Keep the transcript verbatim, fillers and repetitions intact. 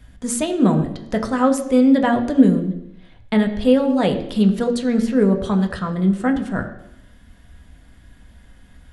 The same moment, the clouds thinned about the moon, and a pale light came filtering through upon the common in front of her.